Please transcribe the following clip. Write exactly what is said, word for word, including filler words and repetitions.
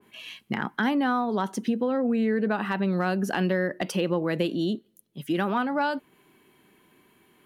Now, I know lots of people are weird about having rugs under a table where they eat. If you don't want a rug,